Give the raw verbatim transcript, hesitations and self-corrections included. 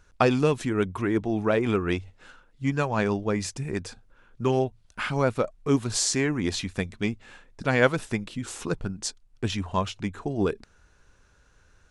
I love your agreeable raillery. You know I always did. Nor, however over-serious you think me, did I ever think you flippant, as you harshly call it.